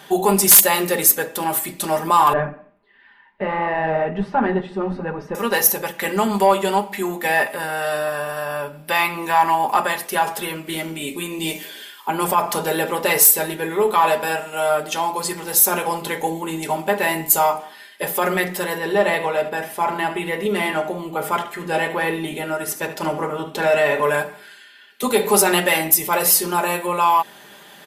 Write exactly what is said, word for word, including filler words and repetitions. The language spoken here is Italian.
più consistente rispetto a un affitto normale. E giustamente ci sono state queste proteste perché non vogliono più che eh, vengano aperti altri Airbnb, quindi hanno fatto delle proteste a livello locale per, eh, diciamo così, protestare contro i comuni di competenza e far mettere delle regole per farne aprire di meno, comunque far chiudere quelli che non rispettano proprio tutte le regole. Tu che cosa ne pensi? Faresti una regola